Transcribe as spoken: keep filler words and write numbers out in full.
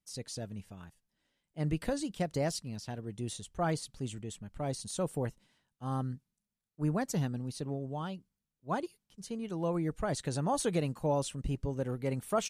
six seventy-five. And because he kept asking us how to reduce his price, please reduce my price, and so forth, um, we went to him and we said, well, why why do you continue to lower your price? Because I'm also getting calls from people that are getting frustrated